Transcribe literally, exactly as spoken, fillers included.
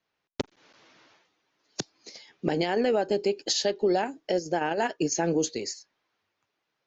Baina alde batetik sekula ez da hala izan guztiz.